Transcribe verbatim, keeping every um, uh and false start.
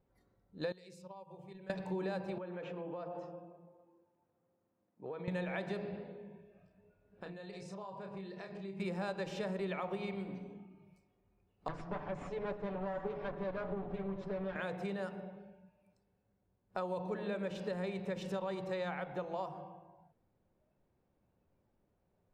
لا الإسراف في المأكولات والمشروبات. ومن العجب أن الإسراف في الأكل في هذا الشهر العظيم أصبح السمة الواضحة له في مجتمعاتنا. أو كلما اشتهيت اشتريت يا عبد الله.